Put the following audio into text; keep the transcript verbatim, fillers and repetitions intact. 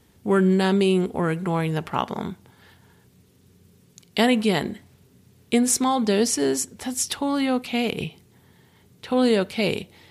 We're numbing or ignoring the problem. And again, in small doses, that's totally okay. Totally okay.